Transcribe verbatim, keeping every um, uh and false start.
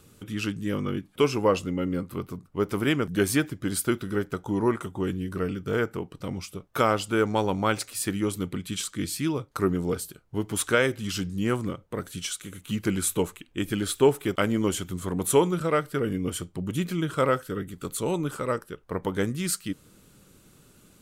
ежедневно. Ведь тоже важный момент в это, в это время. Газеты перестают играть такую роль, какую они играли до этого, потому что каждая маломальски серьезная политическая сила, кроме власти, выпускает ежедневно практически какие-то листовки. Эти листовки, они носят информационный характер, они носят побудительный характер, агитационный характер, пропагандистский.